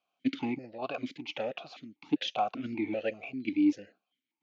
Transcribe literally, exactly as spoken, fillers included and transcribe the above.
Beigetragen wurde auf den Status von Drittstaatsangehörigen hingewiesen.